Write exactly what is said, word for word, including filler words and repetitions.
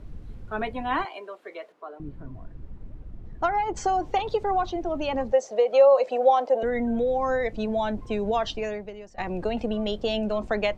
Comment nyo nga, and don't forget to follow me for more. Alright, so thank you for watching until the end of this video. If you want to learn more, if you want to watch the other videos I'm going to be making, don't forget